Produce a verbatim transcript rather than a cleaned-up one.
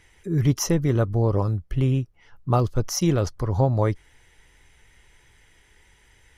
Ricevi laboron pli malfacilas por homoj